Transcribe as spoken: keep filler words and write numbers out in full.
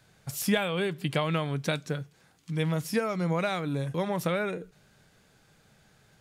Demasiado épica, ¿o no, muchachos? Demasiado memorable. Vamos a ver...